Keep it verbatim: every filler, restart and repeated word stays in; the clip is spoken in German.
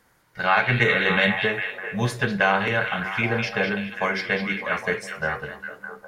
Tragende Elemente mussten daher an vielen Stellen vollständig ersetzt werden.